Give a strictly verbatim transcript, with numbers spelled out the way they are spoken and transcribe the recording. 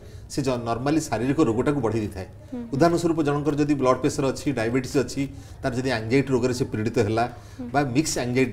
से नॉर्मली शारीरिक रोगटा को बढ़ी था उदाहरण स्वरूप जनकर जदि ब्लड प्रेशर अच्छी डायबिटीज अच्छी तार जदि एंजाइटी रोग से पीड़ित है मिक्स एंजाइटी